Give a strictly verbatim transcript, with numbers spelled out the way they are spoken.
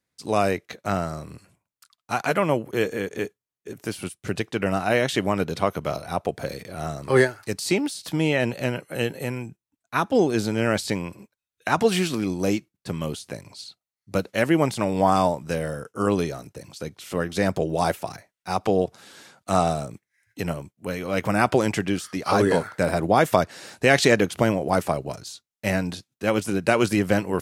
like, um, I, I don't know it, it, if this was predicted or not. I actually wanted to talk about Apple Pay. Um, oh yeah, it seems to me, and and and, and Apple is an interesting. Apple's usually late to most things, but every once in a while they're early on things. Like, for example, Wi-Fi. Apple, uh, you know, like when Apple introduced the iBook oh, yeah. that had Wi-Fi, they actually had to explain what Wi-Fi was, and that was the that was the event where